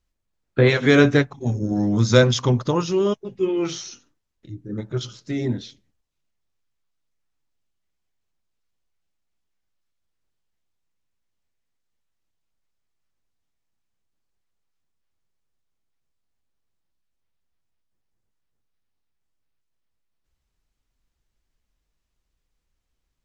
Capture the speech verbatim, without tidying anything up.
Tem a ver até com os anos com que estão juntos e também com as rotinas.